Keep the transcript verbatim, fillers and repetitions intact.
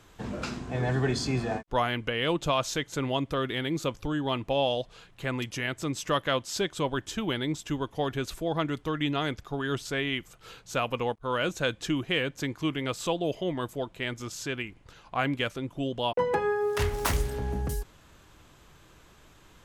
And everybody sees that. Brian Bayo tossed six and one-third innings of three-run ball. Kenley Jansen struck out six over two innings to record his four hundred thirty-ninth career save. Salvador Perez had two hits, including a solo homer for Kansas City. I'm Gethin Coolbaugh.